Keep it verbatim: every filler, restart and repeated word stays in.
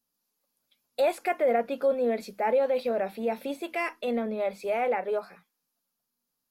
Es catedrático universitario de Geografía Física en la Universidad de La Rioja.